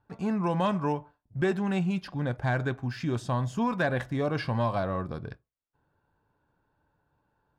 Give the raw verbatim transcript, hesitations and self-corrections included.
این رمان رو بدون هیچ گونه پرده پوشی و سانسور در اختیار شما قرار داده.